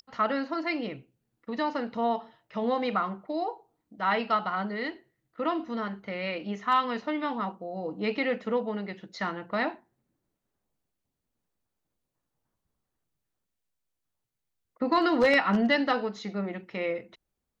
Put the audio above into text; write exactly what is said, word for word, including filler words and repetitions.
다른 선생님, 교장 선생님 더 경험이 많고 나이가 많은 그런 분한테 이 사항을 설명하고 얘기를 들어보는 게 좋지 않을까요? 그거는 왜 안 된다고 지금 이렇게